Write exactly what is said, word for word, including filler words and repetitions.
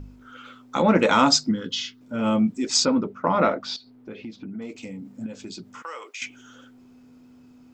I wanted to ask Mitch um, if some of the products that he's been making and if his approach